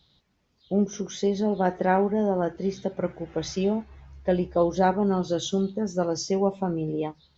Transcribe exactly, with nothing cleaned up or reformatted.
Un succés el va traure de la trista preocupació que li causaven els assumptes de la seua família.